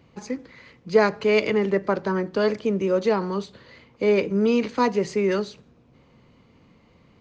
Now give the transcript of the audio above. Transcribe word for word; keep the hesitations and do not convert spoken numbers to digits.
ya que en el departamento del Quindío llevamos eh, mil fallecidos